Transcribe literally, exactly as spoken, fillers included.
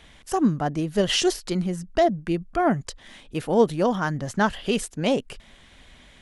Somebody will just in his bed be burnt, if old Johann does not haste make.